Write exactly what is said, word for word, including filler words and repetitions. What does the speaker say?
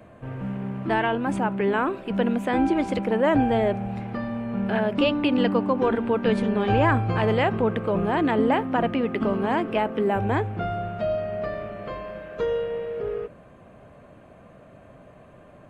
தாராளமாக சாப்பிட்லாம். இப்போ நம்ம செஞ்சு வச்சுருக்கிறத அந்த கேக் டின்னில் கொக்கோ பவுடர் போட்டு வச்சுருந்தோம் இல்லையா, அதில் போட்டுக்கோங்க. நல்லா பரப்பி விட்டுக்கோங்க கேப் இல்லாமல்.